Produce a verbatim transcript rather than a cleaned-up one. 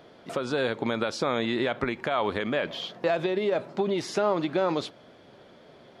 Fazer recomendação e aplicar os remédios? Haveria punição, digamos,